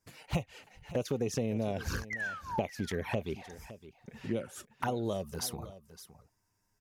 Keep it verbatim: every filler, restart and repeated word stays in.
That's what they say in uh, Back to the Future. Heavy. Heavy. Yes. I love this I one. I love this one.